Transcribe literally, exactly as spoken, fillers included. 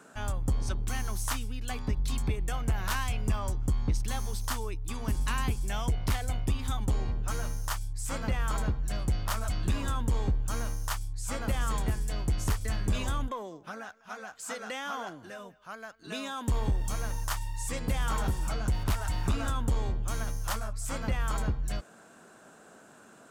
Oh, Soprano C, we like to keep it on the high note. It's levels to it, you and I know. Tell them be humble. Sit down. Be humble. Sit down. Be humble. Sit down. Be humble. Sit down. Be humble. Sit down.